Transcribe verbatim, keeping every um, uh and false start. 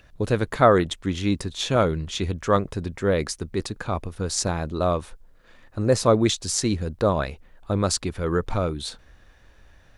Whatever courage Brigitte had shown, she had drunk to the dregs the bitter cup of her sad love. Unless I wished to see her die, I must give her repose.